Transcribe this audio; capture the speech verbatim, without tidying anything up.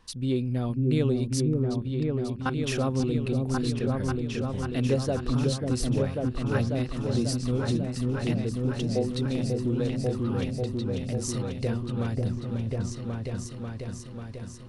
being now nearly exposed, I'm traveling in quest of her, and as I passed this way, I met this noble and the old man who left behind, and sat down by them.